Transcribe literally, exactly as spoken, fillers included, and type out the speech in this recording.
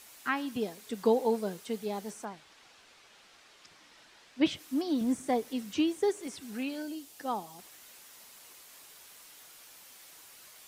idea to go over to the other side. Which means that if Jesus is really God,